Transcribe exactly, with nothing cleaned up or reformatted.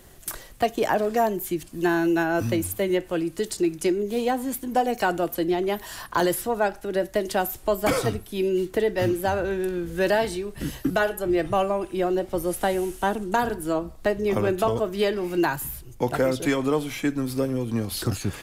takiej arogancji na, na tej scenie politycznej, gdzie mnie, ja jestem daleka do oceniania, ale słowa, które w ten czas poza wszelkim trybem za, wyraził, bardzo mnie bolą i one pozostają par, bardzo, pewnie ale głęboko to... wielu w nas. Okej, okay, ale to ja od razu się jednym zdaniem odniosę.